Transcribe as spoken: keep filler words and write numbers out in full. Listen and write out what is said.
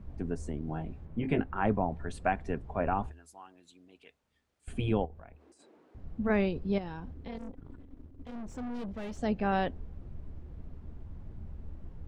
the same way. You can eyeball perspective quite often as long as you make it feel right. Right, yeah. And and some of the advice I got